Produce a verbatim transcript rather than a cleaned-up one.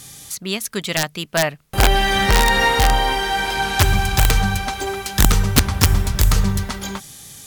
S B S Gujarati પર.